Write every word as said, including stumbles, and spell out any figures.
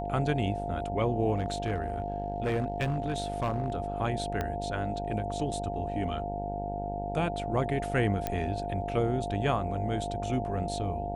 Underneath that well-worn exterior lay an endless fund of high spirits and inexhaustible humor. That rugged frame of his enclosed a young and most exuberant soul.